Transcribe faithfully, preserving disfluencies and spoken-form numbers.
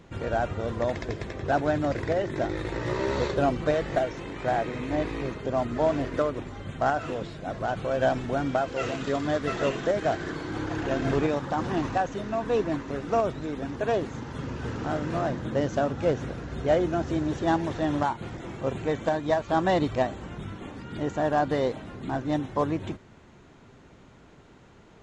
Gerardo López. La buena orquesta, de trompetas, clarinetes, trombones, todo. Bajos, abajo era un buen bajo con Diomedes Ortega, que murió también. Casi no viven, pues dos viven, tres. Más no hay de esa orquesta. Y ahí nos iniciamos en la Orquesta Jazz América. Esa era de, más bien política.